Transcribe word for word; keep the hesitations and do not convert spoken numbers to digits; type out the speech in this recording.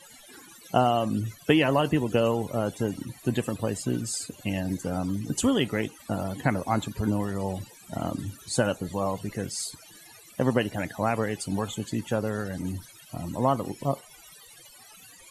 Um, but yeah, a lot of people go uh, to, to different places, and um, it's really a great uh, kind of entrepreneurial um, setup as well, because everybody kind of collaborates and works with each other, and um, a lot of